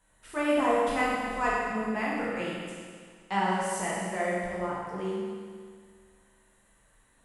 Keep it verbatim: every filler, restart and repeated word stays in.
"Afraid I can't quite remember it," Alice said very politely.